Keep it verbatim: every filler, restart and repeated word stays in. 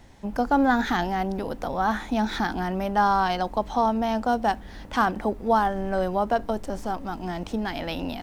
ก็กำลังหางานอยู่แต่ว่ายังหางานไม่ได้แล้วก็พ่อแม่ก็แบบถามทุกวันเลยว่าแบบเออจะสมัครงานที่ไหนอะไรเงี้ย